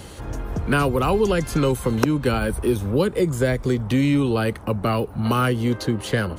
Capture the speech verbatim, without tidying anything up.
Now, what I would like to know from you guys is what exactly do you like about my YouTube channel?